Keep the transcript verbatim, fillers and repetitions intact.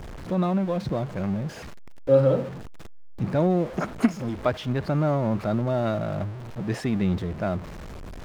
tornar um negócio lá, cara, mas... Aham. Uhum. Então, o Ipatinga tá, não, tá numa descendente aí, tá?